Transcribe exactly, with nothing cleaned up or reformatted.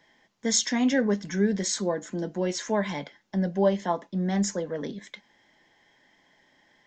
The stranger withdrew the sword from the boy's forehead, and the boy felt immensely relieved.